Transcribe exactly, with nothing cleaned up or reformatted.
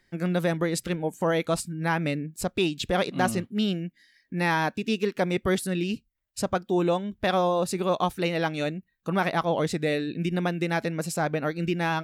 hanggang November is stream of forecast namin sa page. Pero it doesn't mm. mean na titigil kami personally sa pagtulong. Pero siguro offline na lang yun. Kunwari ako or si Del, hindi naman din natin masasabi or hindi na